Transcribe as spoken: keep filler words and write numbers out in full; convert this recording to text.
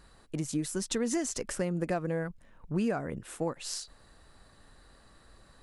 "It is useless to resist," exclaimed the governor. "We are in force."